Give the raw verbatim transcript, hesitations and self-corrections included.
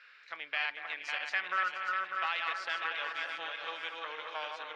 Coming back in September. By December, there'll be full COVID protocols in